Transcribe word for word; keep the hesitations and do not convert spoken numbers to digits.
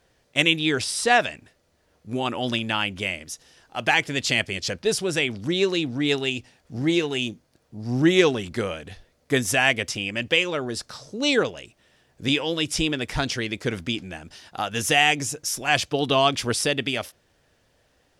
and in year seven, won only nine games. Uh, back to the championship. This was a really, really, really, really good Gonzaga team, and Baylor was clearly the only team in the country that could have beaten them. Uh, the Zags slash Bulldogs were said to be a